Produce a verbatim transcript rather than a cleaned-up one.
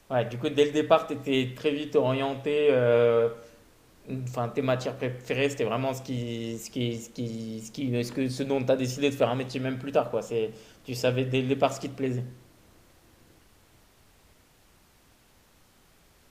Ouais, du coup, dès le départ, tu étais très vite orienté. euh, Enfin, tes matières préférées, c'était vraiment ce qui, ce qui, ce qui, ce qui, ce que, ce dont tu as décidé de faire un métier même plus tard, quoi. C'est, tu savais dès le départ ce qui te plaisait.